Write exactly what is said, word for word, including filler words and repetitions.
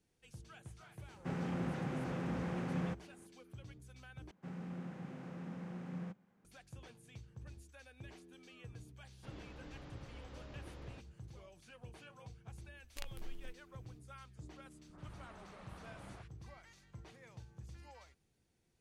Excellency, Prince standing next to me, and especially the F to P over S P twelve zero zero. I stand tall and be a hero when times of stress. The Pharaoh won't bless, crush, kill, destroy.